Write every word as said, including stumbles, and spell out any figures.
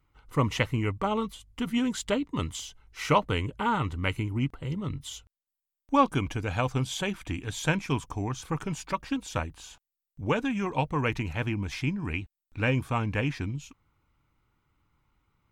from checking your balance to viewing statements, shopping and making repayments. Welcome to the Health and Safety Essentials course for construction sites. Whether you're operating heavy machinery, laying foundations,